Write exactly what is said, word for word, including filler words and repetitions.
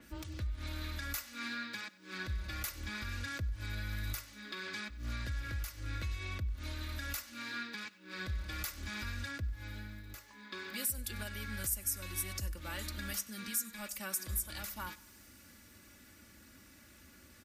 Wir sind Überlebende sexualisierter Gewalt und möchten in diesem Podcast unsere Erfahrungen